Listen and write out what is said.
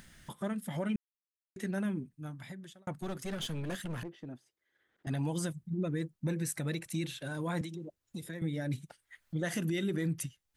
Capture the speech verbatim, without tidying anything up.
مؤخرا في حوار ان انا ما بحبش العب كوره كتير عشان من الاخر ما احرجش نفسي. انا مؤاخذه في الكلمه، بقيت بلبس كباري كتير، آه، واحد يجي يرقصني، فاهم يعني؟ من الاخر بيقل بقيمتي.